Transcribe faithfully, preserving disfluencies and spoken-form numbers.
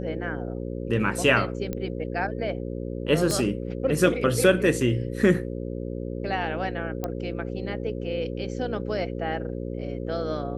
de nada. Demasiado. Siempre impecable. Eso todo. Sí, eso por suerte sí. Claro, bueno, porque imagínate que eso no puede estar eh, todo